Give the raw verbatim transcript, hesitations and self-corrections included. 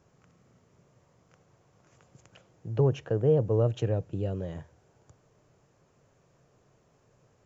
дочь когда я была вчера пьяная